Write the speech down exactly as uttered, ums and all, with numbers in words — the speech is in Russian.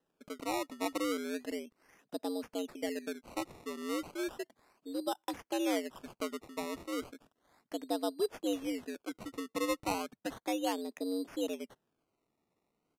сыграет добрую игры, потому что он тебя либо совсем не услышит, либо остановится, чтобы тебя услышать. Когда в обычной жизни учитель привыкает постоянно комментировать